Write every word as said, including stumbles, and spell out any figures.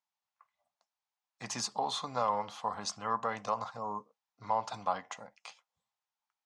It is also known for its nearby downhill mountain bike track.